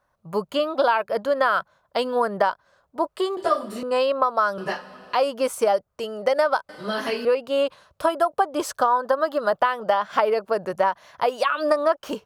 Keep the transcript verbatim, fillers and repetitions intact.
Booking clerk ꯑꯗꯨꯅ ꯑꯩꯉꯣꯟꯗ booking ꯇꯧꯗ꯭ꯔꯤꯉꯩ ꯃꯃꯥꯡꯗ ꯑꯩꯒꯤ ꯁꯦꯜ ꯇꯤꯡꯗꯅꯕ ꯃꯍꯩꯔꯣꯏꯒꯤ ꯊꯣꯏꯗꯣꯛꯄ ꯗꯤꯁꯀꯥꯎꯟꯠ ꯑꯃꯒꯤ ꯃꯇꯥꯡꯗ ꯍꯥꯏꯔꯛꯄꯗꯨꯗ ꯑꯩ ꯌꯥꯝꯅ ꯉꯛꯈꯤ ꯫